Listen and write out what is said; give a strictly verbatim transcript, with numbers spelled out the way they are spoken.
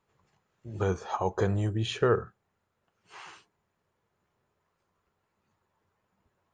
But how can you be sure?